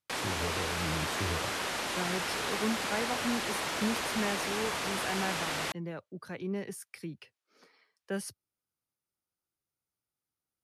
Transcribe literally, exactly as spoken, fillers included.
Zuhörerinnen und Zuhörer. Seit rund drei Wochen ist nichts mehr so, wie es einmal war. In der Ukraine ist Krieg. Das